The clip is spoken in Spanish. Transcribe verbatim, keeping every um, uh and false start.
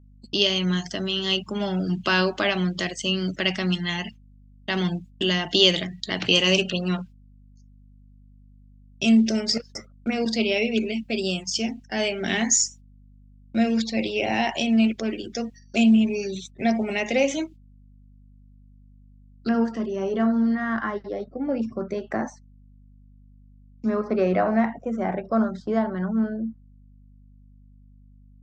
y además también hay como un pago para montarse en, para caminar la, mon- la piedra, la piedra del Peñol. Entonces, me gustaría vivir la experiencia. Además, me gustaría en el pueblito, en el, la Comuna trece, me gustaría ir a una, ahí hay como discotecas, me gustaría ir a una que sea reconocida, al menos un,